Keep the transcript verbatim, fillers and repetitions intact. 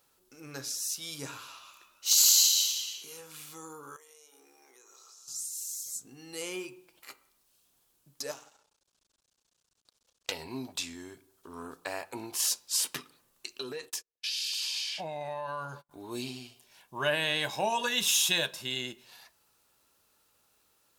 Nasia. Shivering snake. Da. Endurance split. Or we. Ray, holy shit, he...